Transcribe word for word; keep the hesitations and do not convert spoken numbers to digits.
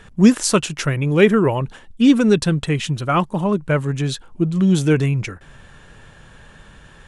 With such a training later on, even the temptations of alcoholic beverages would lose their danger.